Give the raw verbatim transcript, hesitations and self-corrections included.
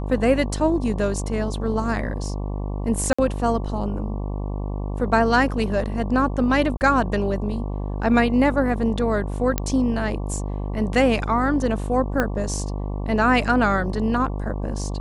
For they that told you those tales were liars, and so it fell upon them. For by likelihood, had not the might of God been with me, I might never have endured fourteen nights, and they armed and afore purposed, and I unarmed and not purposed.